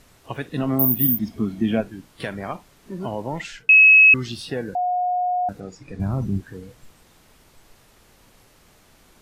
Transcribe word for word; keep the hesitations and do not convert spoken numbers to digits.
En fait, énormément de villes disposent déjà de caméras. Mmh. En revanche, le logiciel à l'intérieur de ces caméras, donc... Euh,